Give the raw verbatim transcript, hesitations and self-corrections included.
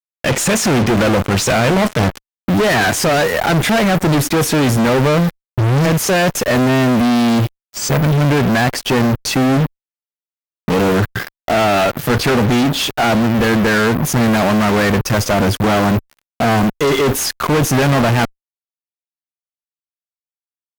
accessory developers. I love that. Yeah, so I, I'm trying out the new SteelSeries Nova mm-hmm. headset, and then the seven hundred Max Gen two or, uh, for Turtle Beach. Um, they're they're sending that one my way to test out as well, and um, it, it's coincidental to have